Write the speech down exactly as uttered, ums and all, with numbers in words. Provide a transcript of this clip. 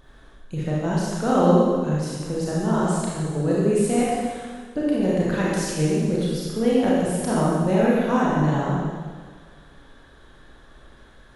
If I must go, I suppose I must, Uncle Wiggily said, looking at the kite string which was pulling at the stump very hard now.